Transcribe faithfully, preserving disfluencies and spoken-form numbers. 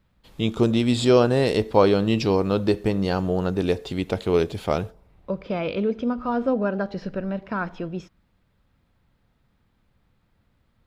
in condivisione e poi ogni giorno depenniamo una delle attività che volete fare. Ok, e l'ultima cosa, ho guardato i supermercati, ho visto